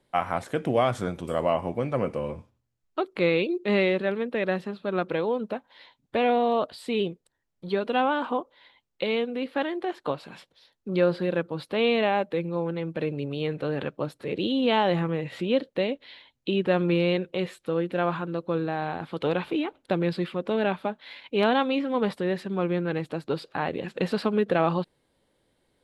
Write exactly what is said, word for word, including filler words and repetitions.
Ajá, ¿qué tú haces en tu trabajo? Cuéntame todo. Ok, eh, realmente gracias por la pregunta, pero sí, yo trabajo en diferentes cosas. Yo soy repostera, tengo un emprendimiento de repostería, déjame decirte, y también estoy trabajando con la fotografía, también soy fotógrafa, y ahora mismo me estoy desenvolviendo en estas dos áreas. Esos son mis trabajos